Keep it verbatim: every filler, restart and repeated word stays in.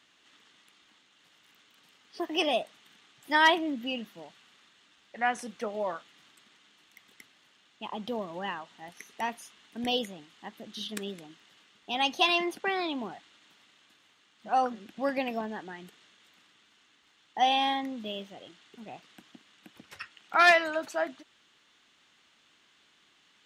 Look at it. It's not even beautiful. It has a door. Yeah, a door. Wow. That's that's amazing. That's just amazing. And I can't even sprint anymore. Oh, we're gonna go in that mine. And day setting. Okay. Alright, it looks like